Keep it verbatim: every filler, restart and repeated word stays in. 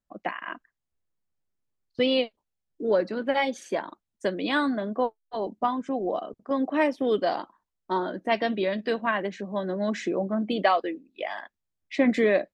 达。所以我就在想，怎么样能够帮助我更快速的，呃，在跟别人对话的时候，能够使用更地道的语言，甚至